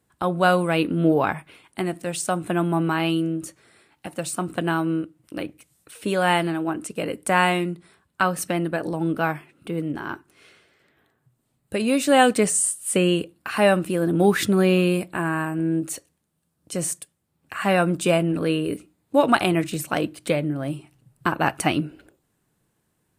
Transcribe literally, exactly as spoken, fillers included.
I will write more. And if there's something on my mind, if there's something I'm like feeling and I want to get it down, I'll spend a bit longer doing that. But usually I'll just say how I'm feeling emotionally and just how I'm generally, what my energy's like generally at that time.